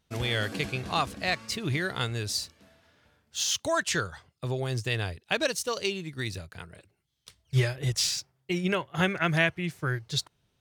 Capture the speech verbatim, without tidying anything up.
We are kicking off Act Two here on this scorcher of a Wednesday night. I bet it's still eighty degrees out, Conrad. Yeah, it's, you know, I'm I'm happy for just